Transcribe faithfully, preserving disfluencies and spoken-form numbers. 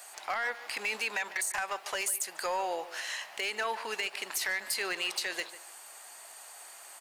Our community members have a place to go. They know who they can turn to in each of the